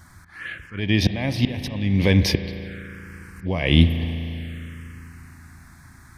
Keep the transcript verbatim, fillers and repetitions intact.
But it is an as yet uninvented way